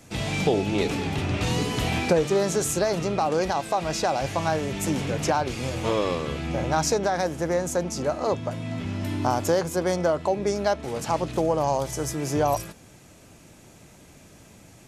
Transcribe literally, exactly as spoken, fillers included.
后面。对，这边是史莱已经把罗琳塔放了下来，放在自己的家里面。嗯。对，那现在开始这边升级了二本，啊，这这边的工兵应该补的差不多了哦，这是不是要？